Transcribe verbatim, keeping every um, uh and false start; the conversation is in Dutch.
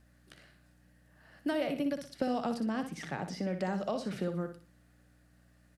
Nou ja, ik denk dat het wel automatisch gaat. Dus inderdaad, als er veel wordt